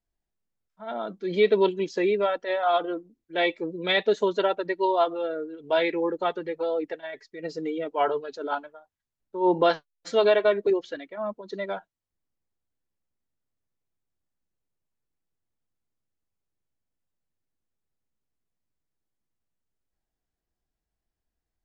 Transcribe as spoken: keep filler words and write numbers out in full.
हाँ, तो ये तो बिल्कुल सही बात है। और लाइक मैं तो सोच रहा था, देखो अब बाई रोड का तो देखो इतना एक्सपीरियंस नहीं है पहाड़ों में चलाने का, तो बस वगैरह का भी कोई ऑप्शन है क्या वहाँ पहुँचने का?